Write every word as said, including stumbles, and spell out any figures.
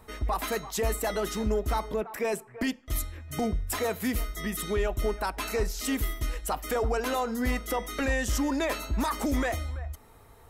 Pas fait jazz, y'a dans journaux qui prend treize bits. Bouc très vif, besoin en compte à treize chiffres. Ça fait ouais l'ennui en pleine journée. Makoume.